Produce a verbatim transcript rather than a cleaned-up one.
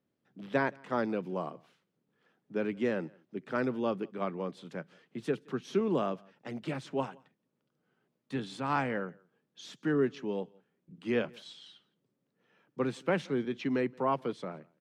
That kind of love. That again, the kind of love that God wants us to have. He says, pursue love, and guess what? Desire spiritual gifts. But especially that you may prophesy.